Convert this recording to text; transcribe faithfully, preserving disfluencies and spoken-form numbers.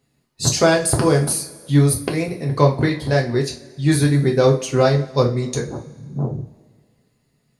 Strand's poems use plain and concrete language, usually without rhyme or meter.